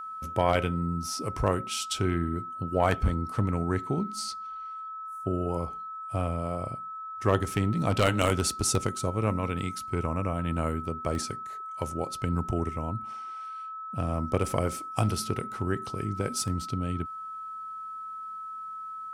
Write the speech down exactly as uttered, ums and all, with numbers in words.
Biden's approach to wiping criminal records for uh, drug offending. I don't know the specifics of it. I'm not an expert on it. I only know the basic of what's been reported on. Um, but if I've understood it correctly, that seems to me to